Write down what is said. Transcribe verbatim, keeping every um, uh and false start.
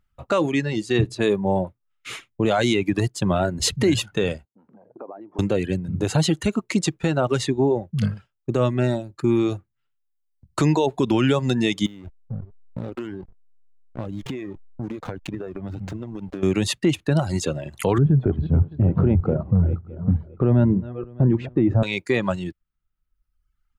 아까 우리는 이제 제 뭐 우리 아이 얘기도 했지만 십 대, 네. 이십 대가 많이 본다 이랬는데 사실 태극기 집회 나가시고 네. 그 다음에 그 근거 없고 논리 없는 얘기를 아, 이게 우리 갈 길이다 이러면서 듣는 분들은 십 대, 이십 대는 아니잖아요. 어르신들이죠. 네, 그러니까요. 네. 그러면 한 육십 대 이상이 꽤 많이